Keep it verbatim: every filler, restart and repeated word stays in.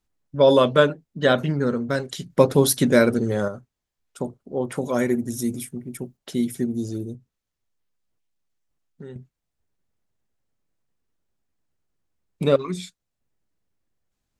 Vallahi ben ya bilmiyorum, ben Kick Buttowski derdim ya. Çok o çok ayrı bir diziydi çünkü çok keyifli bir diziydi. Hı. Ne olmuş?